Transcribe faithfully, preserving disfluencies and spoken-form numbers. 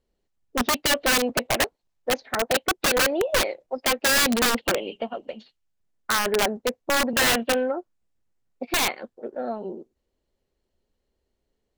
ঘিটাও করে নিতে পারো, জাস্ট হালকা একটু টেনে নিয়ে ওটাকে ব্লেন্ড করে নিতে হবে। আর লাগবে পুর দেওয়ার জন্য, হ্যাঁ, উম,